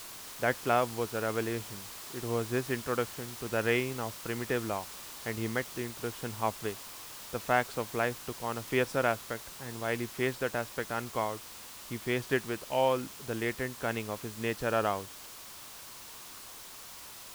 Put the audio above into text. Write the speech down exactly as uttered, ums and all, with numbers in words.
That club was a revelation. It was his introduction to the reign of primitive law, and he met the introduction halfway. The facts of life took on a fiercer aspect, and while he faced that aspect uncowed, he faced it with all the latent cunning of his nature aroused.